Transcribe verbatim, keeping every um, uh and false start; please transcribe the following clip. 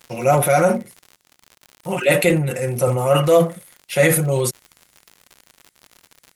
شغلها فعلا. ولكن انت النهارده شايف انه